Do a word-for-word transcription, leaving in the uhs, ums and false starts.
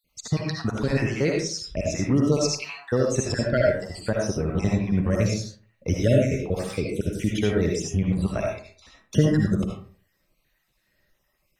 King from the Planet of the Apes, as a ruthless, militant empire in defense of the remaining human race, a young ape will fight for the future of apes and humans alike. King from the